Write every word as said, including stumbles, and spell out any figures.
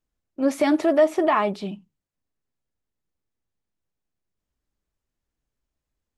No centro da cidade.